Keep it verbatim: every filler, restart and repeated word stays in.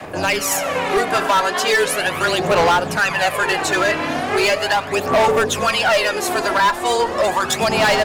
A nice group of volunteers that have really put a lot of time and effort into it. We ended up with over twenty items for the raffle, over twenty items